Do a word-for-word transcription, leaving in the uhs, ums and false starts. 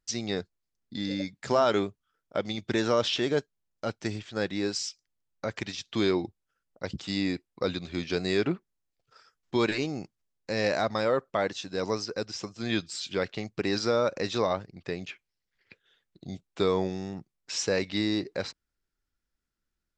Zinha. E, claro, a minha empresa ela chega a ter refinarias, acredito eu, aqui ali no Rio de Janeiro. Porém, é, a maior parte delas é dos Estados Unidos, já que a empresa é de lá, entende? Então, segue essa.